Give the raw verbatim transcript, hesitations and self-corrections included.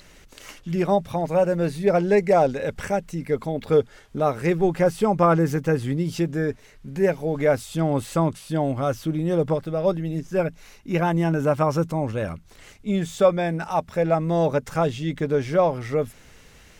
L'Iran prendra des mesures légales et pratiques contre la révocation par les États-Unis des dérogations aux sanctions, a souligné le porte-parole du ministère iranien des Affaires étrangères. Une semaine après la mort tragique de Georges